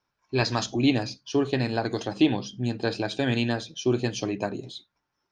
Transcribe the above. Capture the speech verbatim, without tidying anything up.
Las masculinas surgen en largos racimos, mientras las femeninas surgen solitarias.